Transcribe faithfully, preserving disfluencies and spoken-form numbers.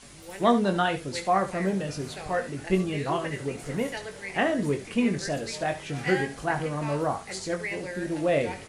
Long the knife was far from him, as his partly pinioned arms would permit, and with keen satisfaction heard it clatter on the rocks several feet away,